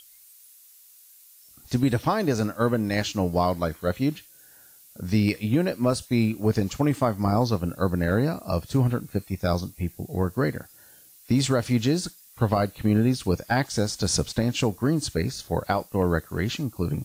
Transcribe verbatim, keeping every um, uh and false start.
To be defined as an urban national wildlife refuge, the unit must be within twenty-five miles of an urban area of two hundred fifty thousand people or greater. These refuges provide communities with access to substantial green space for outdoor recreation, including